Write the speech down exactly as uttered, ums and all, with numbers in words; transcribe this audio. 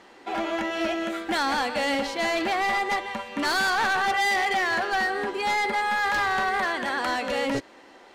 ನಾಗಶಯನ ನಾರರ ವಂದ್ಯನ ನಾಗ